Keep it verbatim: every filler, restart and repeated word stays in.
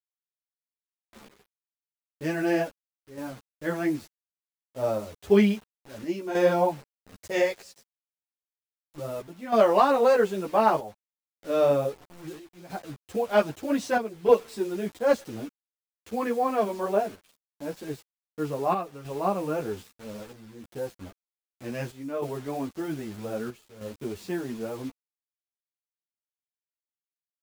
Internet, yeah, everything's uh, tweet, an email, text. Uh, but you know, there are a lot of letters in the Bible. Uh, out of the twenty-seven books in the New Testament, twenty-one of them are letters. That's it's, there's a lot. There's a lot of letters uh, in the New Testament, and as you know, we're going through these letters uh, through a series of them.